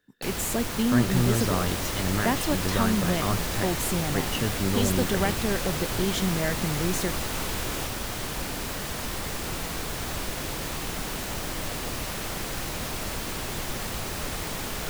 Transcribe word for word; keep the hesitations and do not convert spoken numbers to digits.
It's like being Franklin invisible. That's what Tung Lin told C N N. He's the director of the Asian American Research.